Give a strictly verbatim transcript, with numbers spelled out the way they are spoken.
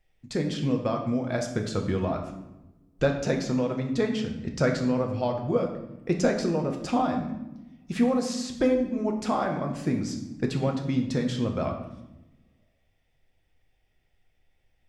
intentional about more aspects of your life. That takes a lot of intention. It takes a lot of hard work. It takes a lot of time. If you want to spend more time on things that you want to be intentional about,